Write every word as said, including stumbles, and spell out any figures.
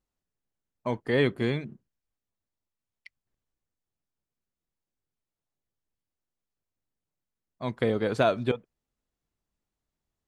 Ok, ok. Ok, ok. O sea, yo,